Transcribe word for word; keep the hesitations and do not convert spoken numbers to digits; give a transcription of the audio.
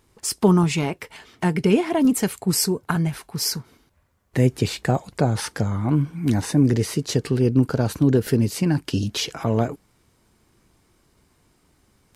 z ponožek. A kde je hranice vkusu a nevkusu? To je těžká otázka. Já jsem kdysi četl jednu krásnou definici na kýč, ale